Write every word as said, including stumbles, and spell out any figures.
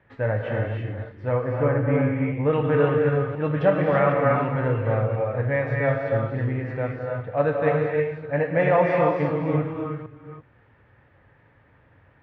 that I choose. So it's going to be a little bit of, it'll be jumping around from a little bit of uh, advanced stuff to intermediate stuff to other things, and it may also include